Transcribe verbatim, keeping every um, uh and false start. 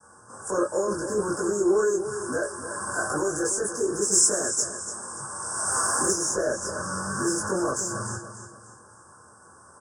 For all the people to be worried that, uh, about their safety, this is sad. This is sad. This is too much.